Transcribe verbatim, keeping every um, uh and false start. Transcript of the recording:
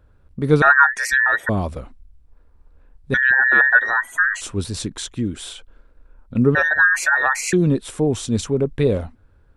because I had to see my father. The was this excuse, and soon its falseness would appear.